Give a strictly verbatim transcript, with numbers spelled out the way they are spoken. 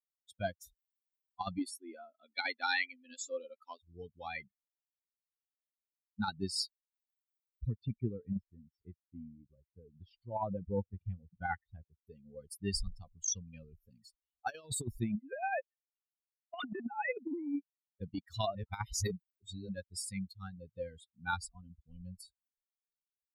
expect, obviously, a, a guy dying in Minnesota to cause worldwide, not this particular instance, it's the like the, the straw that broke the camel's back type of thing, where it's this on top of so many other things. I also think that, undeniably, that because if acid is at the same time that there's mass unemployment,